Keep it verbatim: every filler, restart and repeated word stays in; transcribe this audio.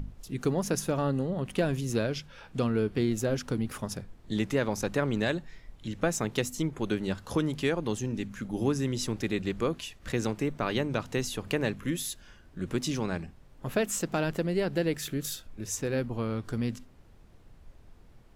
Il commence à se faire un nom, en tout cas un visage, dans le paysage comique français. L'été avant sa terminale, il passe un casting pour devenir chroniqueur dans une des plus grosses émissions télé de l'époque, présentée par Yann Barthès sur Canal plus, Le Petit Journal. En fait, c'est par l'intermédiaire d'Alex Lutz, le célèbre comédien